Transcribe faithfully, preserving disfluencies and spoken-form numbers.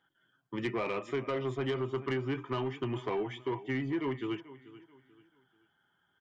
В декларации также содержится призыв к научному сообществу активизировать изучение